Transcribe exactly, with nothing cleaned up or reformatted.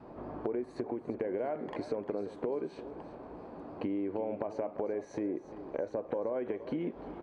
por esse circuito integrado, que são transistores, que vão passar por esse, essa toroide aqui,